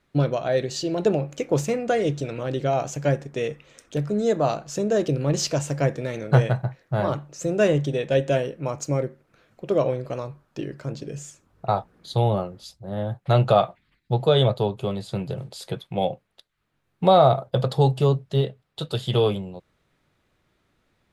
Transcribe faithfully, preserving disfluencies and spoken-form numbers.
思えば会えるし、まあでも結構仙台駅の周りが栄えてて、逆に言えば仙台駅の周りしか栄えてないので、はい。まあ仙台駅で大体まあ集まることが多いのかなっていう感じです。あ、そうなんですね。なんか、僕は今東京に住んでるんですけども、まあ、やっぱ東京ってちょっと広いの